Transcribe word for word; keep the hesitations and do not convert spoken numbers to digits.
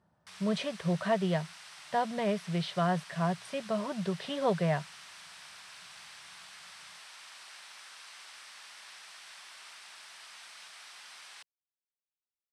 मुझे धोखा दिया, तब मैं इस विश्वासघात से बहुत दुखी हो गया।